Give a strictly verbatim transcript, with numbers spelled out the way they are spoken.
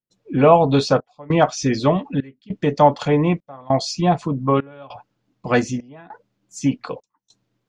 Lors de sa première saison, l'équipe est entraînée par l'ancien footballeur brésilien Zico.